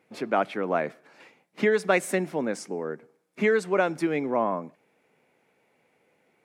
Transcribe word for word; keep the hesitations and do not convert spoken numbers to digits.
about your life. Here's my sinfulness, Lord. Here's what I'm doing wrong.